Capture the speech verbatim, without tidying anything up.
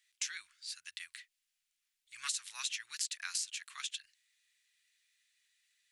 "True," said the Duke. "You must have lost your wits to ask such a question."